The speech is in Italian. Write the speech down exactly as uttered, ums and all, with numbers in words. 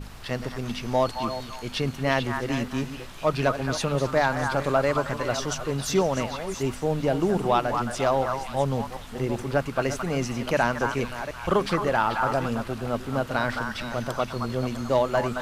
centoquindici morti e centinaia di feriti, oggi la Commissione europea ha annunciato la revoca della sospensione dei fondi all'UNRWA, l'agenzia ONU per i rifugiati palestinesi, dichiarando che procederà al pagamento di una prima tranche di cinquantaquattro milioni di dollari